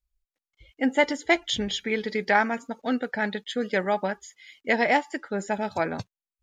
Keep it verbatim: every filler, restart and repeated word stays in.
In Satisfaction spielte die damals noch unbekannte Julia Roberts ihre erste größere Rolle.